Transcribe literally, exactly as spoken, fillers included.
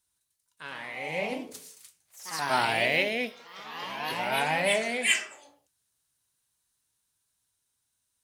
Eins, zwei, drei.